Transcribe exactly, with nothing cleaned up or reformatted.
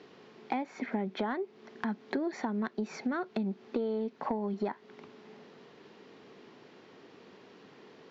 S. Rajan, Abdul Samad Ismail, and Tay Koh Yat.